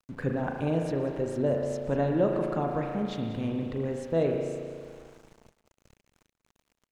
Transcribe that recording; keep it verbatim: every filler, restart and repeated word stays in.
He could not answer with his lips, but a look of comprehension came into his face.